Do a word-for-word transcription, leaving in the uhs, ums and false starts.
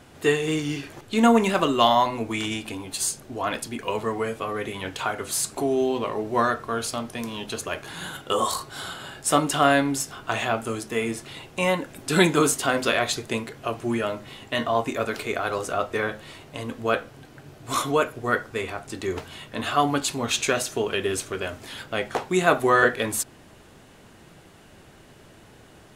day. You know when you have a long week and you just want it to be over with already and you're tired of school or work or something and you're just like, ugh. Sometimes I have those days, and during those times I actually think of Wooyoung and all the other K-idols out there and what what work they have to do and how much more stressful it is for them. Like, we have work and